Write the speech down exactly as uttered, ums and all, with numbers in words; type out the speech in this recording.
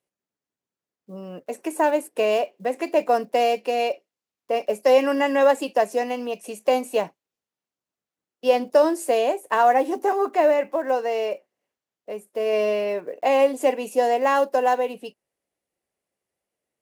Mm, es que, ¿sabes qué? ¿Ves que te conté que te estoy en una nueva situación en mi existencia? Y entonces, ahora yo tengo que ver por lo de, este, el servicio del auto, la verifi